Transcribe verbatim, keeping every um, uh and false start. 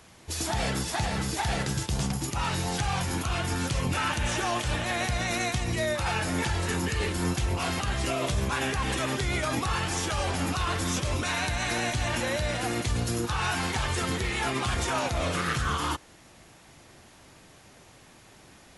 Hey, hey, hey. Macho, macho, macho man, yeah. I got to be a macho. I got to be a macho, macho man, yeah. I got to be a macho.